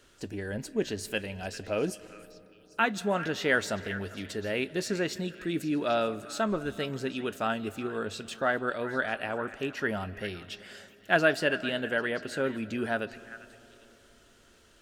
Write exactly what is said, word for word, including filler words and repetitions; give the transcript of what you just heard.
appearance, which is fitting, I suppose. I just wanted to share something with you today. This is a sneak preview of some of the things that you would find if you were a subscriber over at our Patreon page. As I've said at the end of every episode, we do have a